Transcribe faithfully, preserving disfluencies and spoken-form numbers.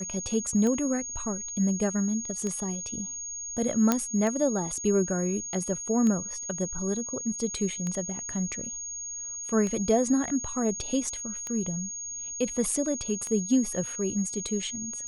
America takes no direct part in the government of society, but it must nevertheless be regarded as the foremost of the political institutions of that country. For if it does not impart a taste for freedom, it facilitates the use of free institutions.